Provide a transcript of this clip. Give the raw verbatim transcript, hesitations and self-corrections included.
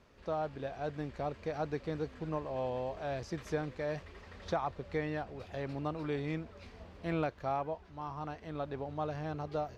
bini'aadanka halka hadda Kenya dadka ku nool oo citizenka ah shacabka Kenya waxay mudan u leeyihiin in la kaabo ma ahana in la dhibo uma lahayn hadda